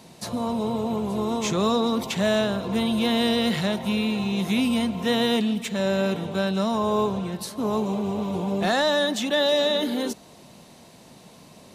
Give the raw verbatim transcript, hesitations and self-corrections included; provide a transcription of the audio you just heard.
شد کعبه حقیقی دل کربلای تو، اجر